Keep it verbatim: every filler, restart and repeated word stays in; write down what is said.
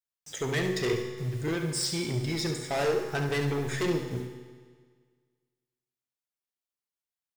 Instrumente und würden sie in diesem Fall Anwendung finden?